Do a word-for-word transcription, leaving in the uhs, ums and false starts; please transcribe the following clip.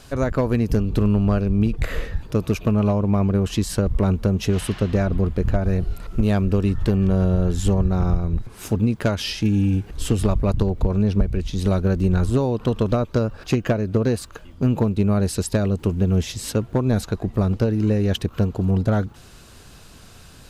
Dacă au venit într-un număr mic, totuși până la urmă am reușit să plantăm cei o sută de arbori pe care ne-am dorit în zona Furnica și sus la Platoul Cornești, mai precis la Grădina Zoo. Totodată, cei care doresc în continuare să stea alături de noi și să pornească cu plantările, îi așteptăm cu mult drag.